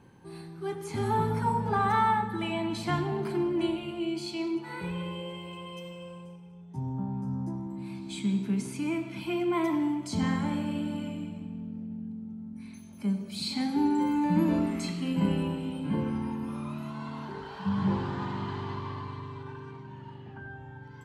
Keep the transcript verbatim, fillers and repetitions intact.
ว่าเธอคงลาเปลี่ยนฉันคนนี้ใช่ไหมช่วยกระซิบให้มั่นใจกับฉันที